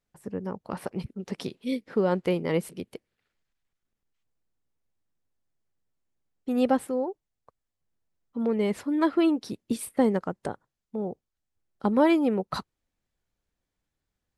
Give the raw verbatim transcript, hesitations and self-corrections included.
するな、お母さんに、その時、不安定になりすぎて。ミニバスをもうね、そんな雰囲気一切なかった。もう、あまりにもかっ